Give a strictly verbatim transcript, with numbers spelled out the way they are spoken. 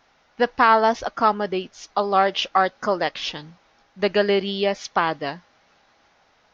The palace accommodates a large art collection, the Galleria Spada.